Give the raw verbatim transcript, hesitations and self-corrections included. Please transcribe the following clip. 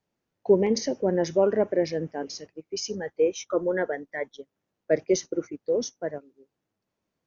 Comença quan es vol representar el sacrifici mateix com un avantatge, perquè és profitós per a algú.